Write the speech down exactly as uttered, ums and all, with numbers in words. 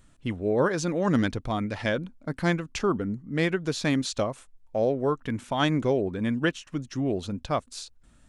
He wore as an ornament upon the head a kind of turban made of the same stuff, all worked in fine gold and enriched with jewels and tufts.